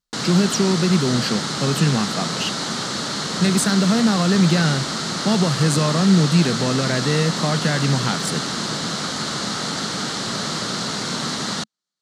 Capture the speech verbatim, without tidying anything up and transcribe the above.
جوهت رو بدی به اون شغل تا بتونی موفق باشی. نویسنده های مقاله میگن ما با هزاران مدیر بالا رده کار کردیم و حرف زدیم.